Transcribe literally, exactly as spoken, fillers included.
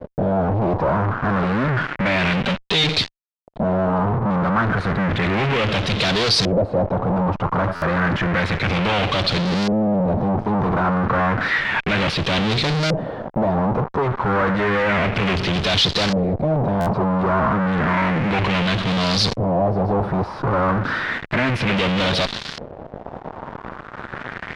héten elején bejelentették, mind a Microsoft, mint egy Google, tehát inkább össze beszéltek, hogy most akkor egyszer jelentsük be ezeket a dolgokat, hogy mindent integrálunk a legacy termékekbe. Bejelentették, hogy a produktivitási termékeken, tehát ugye ami a Google-nek van az az, az Office rendszer, ugye ez a